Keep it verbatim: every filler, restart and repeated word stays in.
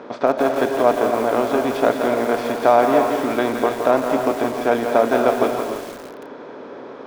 Sono state effettuate numerose ricerche universitarie sulle importanti potenzialità della